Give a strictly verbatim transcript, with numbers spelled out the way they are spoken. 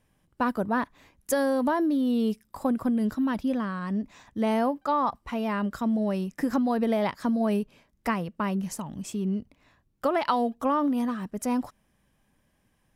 ปรากฏว่าเจอว่ามีคนคนนึงเข้ามาที่ร้านแล้วก็พยายามขโมยคือขโมยไปเลยแหละขโมยไก่ไปสองชิ้นก็เลยเอากล้องนี้ล่ะไปแจ้ง